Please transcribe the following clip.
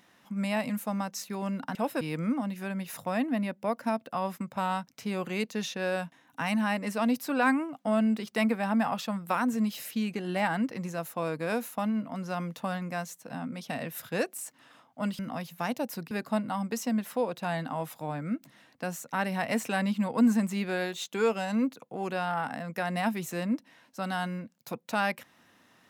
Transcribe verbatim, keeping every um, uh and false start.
mehr Informationen an Hoffe geben. Und ich würde mich freuen, wenn ihr Bock habt auf ein paar theoretische Einheiten. Ist auch nicht zu lang. Und ich denke, wir haben ja auch schon wahnsinnig viel gelernt in dieser Folge von unserem tollen Gast äh, Michael Fritz. Und ich euch weiterzugeben, wir konnten auch ein bisschen mit Vorurteilen aufräumen, dass ADHSler nicht nur unsensibel, störend oder gar nervig sind, sondern total